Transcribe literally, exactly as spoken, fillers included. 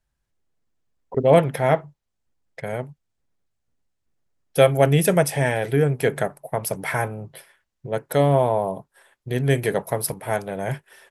คุณอ้นครับครับจะวันนี้จะมาแชร์เรื่องเกี่ยวกับความสัมพันธ์แล้วก็นิดนึงเกี่ยวกับความสัมพันธ์นะนะ